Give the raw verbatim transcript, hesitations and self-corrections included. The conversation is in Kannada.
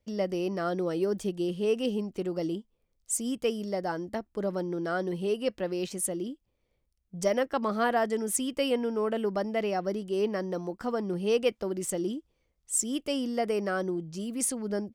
ಇಲ್ಲದೆ ನಾನು ಅಯೋಧ್ಯೆಗೆ ಹೇಗೆ ಹಿಂತಿರುಗಲಿ? ಸೀತೆಯಿಲ್ಲದ ಅಂತಃಪುರವನ್ನು ನಾನು ಹೇಗೆ ಪ್ರವೇಶಿಸಲಿ? ಜನಕ ಮಹಾರಾಜನು ಸೀತೆಯನ್ನು ನೋಡಲು ಬಂದರೆ ಅವರಿಗೆ ನನ್ನ ಮುಖವನ್ನು ಹೇಗೆ ತೋರಿಸಲಿ? ಸೀತೆಯಿಲ್ಲದೆ ನಾನು ಜೀವಿಸುವುದಂತೂ